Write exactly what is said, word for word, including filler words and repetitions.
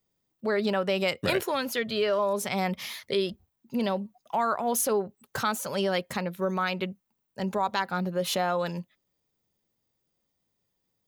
where, you know, they get right. influencer deals and they, you know, are also constantly like kind of reminded and brought back onto the show. And